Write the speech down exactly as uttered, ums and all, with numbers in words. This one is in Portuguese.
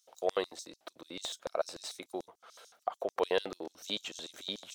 coins e tudo isso, cara. Às vezes fico acompanhando vídeos e vídeos